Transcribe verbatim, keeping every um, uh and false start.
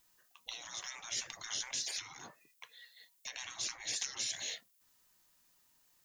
i ogląda się bogaczeństwo, wybierał sobie starszych.